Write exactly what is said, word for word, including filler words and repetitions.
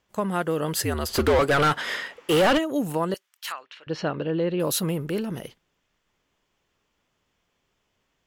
kom här då de senaste dagarna. Är det ovanligt kallt för december eller är det jag som inbillar mig?